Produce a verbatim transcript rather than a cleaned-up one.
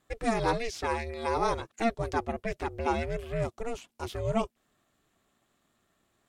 municipio de La Lisa, en La Habana, el cuentapropistas Vladimir Ríos Cruz aseguró